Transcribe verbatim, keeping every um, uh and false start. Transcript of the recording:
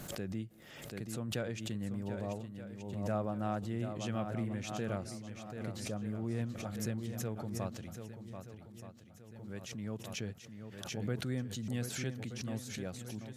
Vtedy, keď som ťa ešte nemiloval, mi dáva nádej, že ma príjmeš teraz, keď ťa milujem a chcem ti celkom patriť. Večný Otče, obetujem ti dnes všetky čnosti a skutky,